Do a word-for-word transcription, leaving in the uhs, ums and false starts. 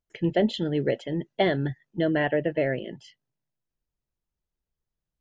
Conventionally written "M" no matter the variant.